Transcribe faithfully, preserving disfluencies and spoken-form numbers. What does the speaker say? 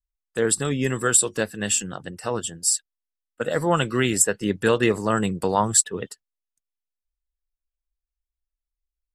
There is no universal definition of intelligence, but everyone agrees that the ability of learning belongs to it.